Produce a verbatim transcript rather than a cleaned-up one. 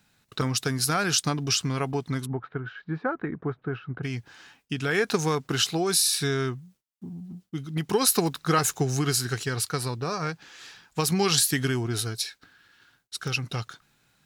Потому что они знали, что надо будет работать на Xbox триста шестьдесят и PlayStation три. И для этого пришлось не просто вот графику вырезать, как я рассказал, да, а возможности игры урезать, скажем так.